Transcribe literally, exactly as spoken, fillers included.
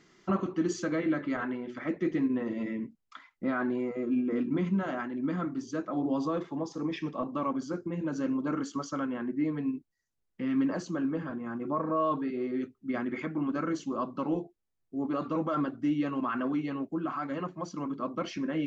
انا كنت لسه جاي لك يعني في حته ان يعني ال- المهنه، يعني المهن بالذات او الوظائف في مصر مش متقدره، بالذات مهنه زي المدرس مثلا. يعني دي من من اسمى المهن. يعني بره بي يعني بيحبوا المدرس ويقدروه، وبيقدروه بقى ماديا ومعنويا وكل حاجه. هنا في مصر ما بيتقدرش من اي